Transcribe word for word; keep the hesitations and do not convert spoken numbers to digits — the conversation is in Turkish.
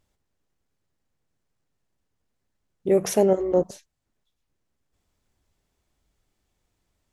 Yok sen anlat.